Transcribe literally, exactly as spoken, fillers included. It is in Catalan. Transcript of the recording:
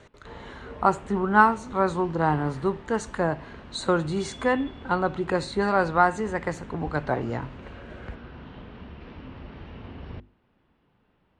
Els tribunals resoldran els dubtes que sorgisquen en l'aplicació de les bases d'aquesta convocatòria.